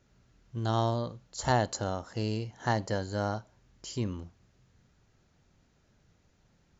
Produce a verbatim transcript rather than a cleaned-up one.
Now that he had the team